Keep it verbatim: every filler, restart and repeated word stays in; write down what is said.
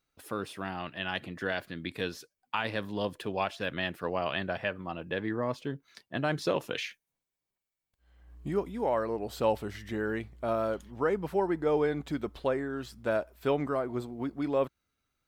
first round and I can draft him because I have loved to watch that man for a while, and I have him on a Devy roster, and I'm selfish. You you are a little selfish, Jerry. Uh, Ray, before we go into the players that Film Grind was, we, we love